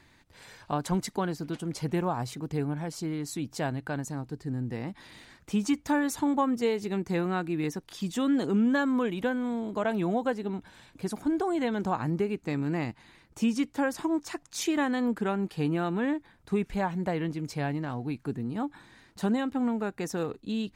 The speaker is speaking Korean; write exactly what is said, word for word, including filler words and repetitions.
어, 정치권에서도 좀 제대로 아시고 대응을 하실 수 있지 않을까 하는 생각도 드는데 디지털 성범죄에 지금 대응하기 위해서 기존 음란물 이런 거랑 용어가 지금 계속 혼동이 되면 더 안 되기 때문에 디지털 성착취라는 그런 개념을 도입해야 한다 이런 지금 제안이 나오고 있거든요. 전혜연 평론가께서 이